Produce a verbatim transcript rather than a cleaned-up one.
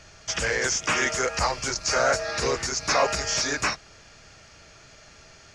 Ass nigga, I'm just tired of this talking shit.